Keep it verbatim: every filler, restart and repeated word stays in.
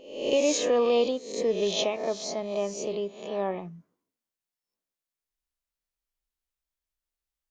It is related to the Jacobson density theorem.